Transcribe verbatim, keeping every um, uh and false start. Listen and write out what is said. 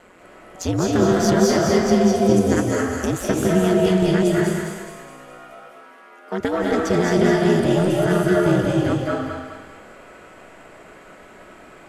地元の小学生さんが鉄則にやってきました。子供たちが歩いている様子を見ていると